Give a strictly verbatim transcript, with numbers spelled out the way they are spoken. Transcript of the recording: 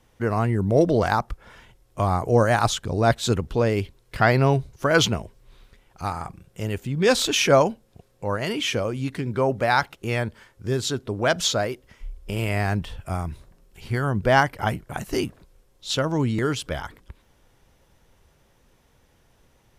it on your mobile app uh, or ask Alexa to play Kino Fresno. Um, and if you miss a show or any show, you can go back and visit the website and um, hear them back, I, I think, several years back.